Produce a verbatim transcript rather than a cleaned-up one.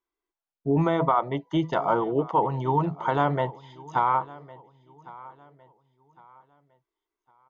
Hummel war Mitglied der Europa-Union Parlamentarischen